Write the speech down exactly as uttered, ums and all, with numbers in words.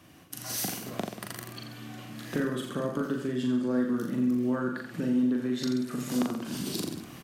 There was proper division of labor in the work they individually performed.